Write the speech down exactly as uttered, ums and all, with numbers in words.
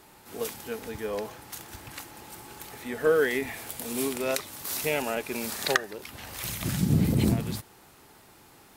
let it gently go. If you hurry and move that camera, I can hold it.